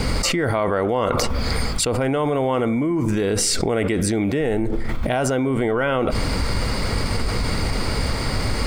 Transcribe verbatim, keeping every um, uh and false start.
It's here however I want. So if I know I'm going to want to move this when I get zoomed in, as I'm moving around,